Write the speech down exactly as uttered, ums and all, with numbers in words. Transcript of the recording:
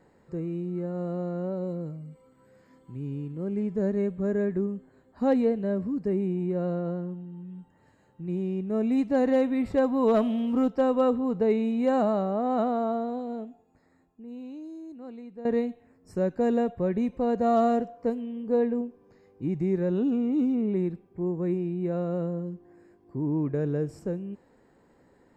ನೀನೊಲಿದರೆ ಬರಡು ಹಯನಹುದಯ್ಯ, ನೀನೊಲಿದರೆ ವಿಷವು ಅಮೃತಬಹುದಯ್ಯ, ನೀನೊಲಿದರೆ ಸಕಲ ಪಡಿ ಪದಾರ್ಥಗಳು ಇದಿರಲ್ಲಿರ್ಪುವಯ್ಯ. ಕೂಡಲ ಸಂ